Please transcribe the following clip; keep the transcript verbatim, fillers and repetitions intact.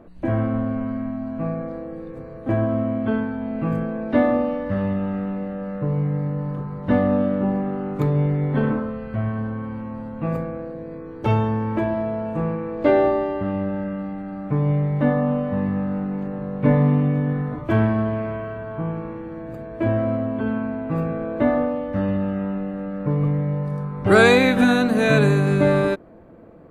Raven-headed